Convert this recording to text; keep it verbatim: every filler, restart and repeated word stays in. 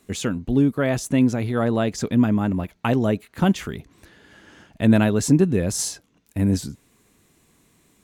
There's certain bluegrass things I hear I like. So in my mind, I'm like, I like country. And then I listened to this, and this